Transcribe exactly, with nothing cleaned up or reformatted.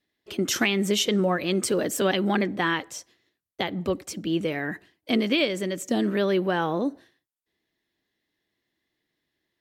can transition more into it. So I wanted that that book to be there. And it is, and it's done really well.